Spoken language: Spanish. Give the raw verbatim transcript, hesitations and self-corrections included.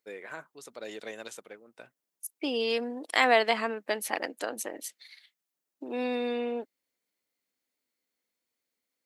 de, ajá, justo para ir rellenar esta pregunta. Sí, a ver, déjame pensar entonces. Mm,